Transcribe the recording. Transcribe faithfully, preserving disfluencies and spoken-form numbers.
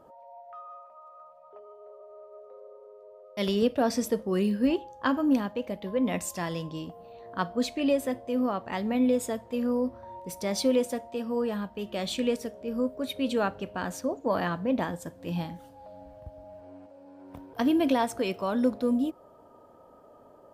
चलिए ये प्रोसेस तो पूरी हुई। अब हम यहाँ पे कटे हुए नट्स डालेंगे। आप कुछ भी ले सकते हो, आप आलमंड ले सकते हो, पिस्ताशियो ले सकते हो, यहाँ पे कैश्यू ले सकते हो, कुछ भी जो आपके पास हो वो यहाँ पे डाल सकते हैं। अभी मैं ग्लास को एक और लुक दूंगी।